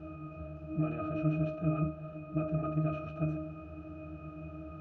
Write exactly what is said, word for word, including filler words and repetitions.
Maria Jesus Esteban matematika sustatzen.